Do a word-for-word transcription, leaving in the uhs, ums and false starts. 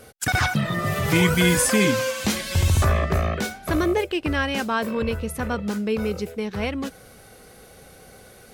BBC. समंदर के किनारे आबाद होने के सबब मुंबई में जितने गैर